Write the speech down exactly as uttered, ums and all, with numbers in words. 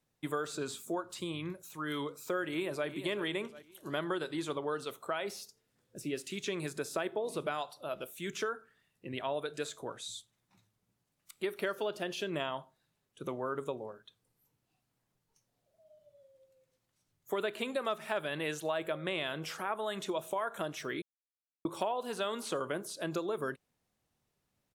verses fourteen through thirty. As I begin reading, remember that these are the words of Christ as he is teaching his disciples about uh, the future in the Olivet Discourse. Give careful attention now to the word of the Lord. For the kingdom of heaven is like a man traveling to a far country who called his own servants and delivered